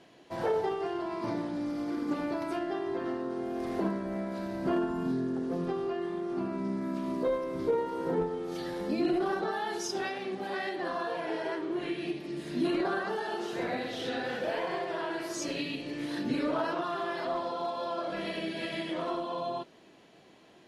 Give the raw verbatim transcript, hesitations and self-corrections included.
You are my all in all.